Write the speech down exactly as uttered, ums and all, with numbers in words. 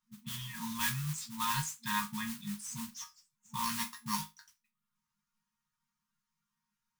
the lemons last dabbling in symphonic rock.